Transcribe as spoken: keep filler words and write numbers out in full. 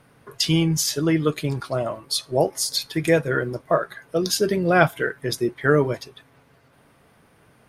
Teen silly-looking clowns waltzed together in the park, eliciting laughter as they pirouetted.